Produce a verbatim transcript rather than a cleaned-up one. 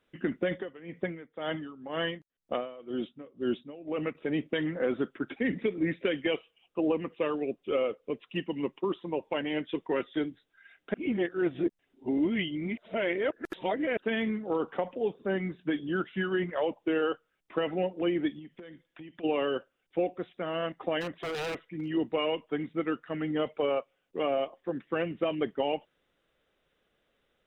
You can think of anything that's on your mind. Uh, there's no there's no limits, anything as it pertains. At least I guess the limits are, well, uh, let's keep them to personal financial questions. There is a thing or a couple of things that you're hearing out there prevalently that you think people are focused on, clients are asking you about, things that are coming up uh, uh, from friends on the golf?